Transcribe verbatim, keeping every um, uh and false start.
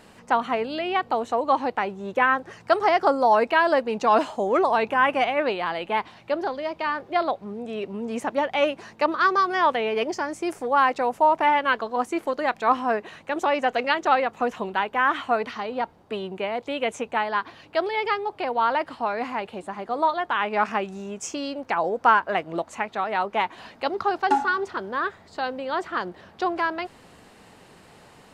就係呢一度數過去第二間，咁係一個內街裏邊再好內街嘅 area 嚟嘅。咁就呢一間一六五二五二十一 A。咁啱啱咧，我哋嘅影相師傅啊，做 floor plan 啊，個個師傅都入咗去，咁所以就陣間再入去同大家去睇入邊嘅一啲嘅設計啦。咁呢一間屋嘅話咧，佢係其實係個 lot 咧，大約係二千九百零六尺左右嘅。咁佢分三層啦，上邊嗰層中間拎。